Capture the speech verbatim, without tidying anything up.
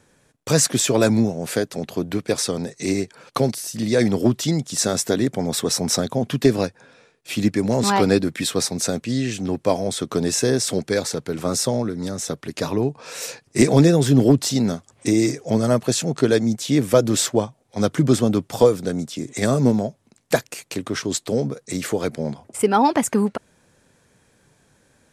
presque sur l'amour, en fait, entre deux personnes. Et quand il y a une routine qui s'est installée pendant soixante-cinq ans, tout est vrai. Philippe et moi, on ouais. se connaît depuis soixante-cinq piges, nos parents se connaissaient, son père s'appelle Vincent, le mien s'appelait Carlo, et on est dans une routine, et on a l'impression que l'amitié va de soi, on n'a plus besoin de preuves d'amitié, et à un moment, tac, quelque chose tombe, et il faut répondre. C'est marrant parce que vous